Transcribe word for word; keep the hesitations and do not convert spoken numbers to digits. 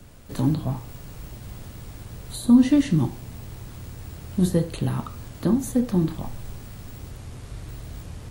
cet endroit, sans jugement. Vous êtes là, dans cet endroit.